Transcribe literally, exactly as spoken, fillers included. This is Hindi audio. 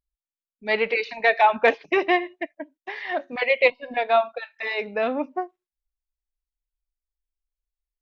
मेडिटेशन का काम करते हैं। मेडिटेशन का काम करते हैं एकदम।